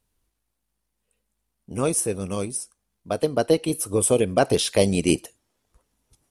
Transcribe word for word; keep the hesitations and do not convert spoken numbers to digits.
Noiz edo noiz, baten batek hitz gozoren bat eskaini dit.